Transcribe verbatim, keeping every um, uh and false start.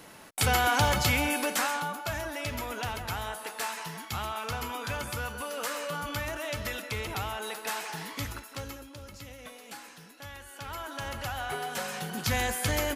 अजीब था पहली मुलाकात का, आलम गज़ब हुआ मेरे दिल के हाल का। एक पल मुझे ऐसा लगा जैसे